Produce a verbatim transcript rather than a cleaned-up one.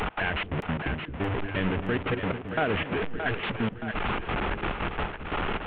And the great thing about it is